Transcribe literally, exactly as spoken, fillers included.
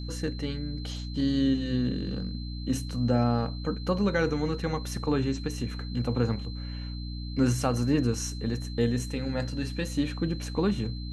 você tem que estudar. Por todo lugar do mundo tem uma psicologia específica. Então, por exemplo, nos Estados Unidos, eles, eles têm um método específico de psicologia.